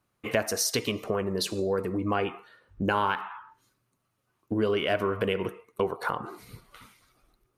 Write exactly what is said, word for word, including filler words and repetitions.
that's a sticking point in this war that we might not really ever have been able to overcome.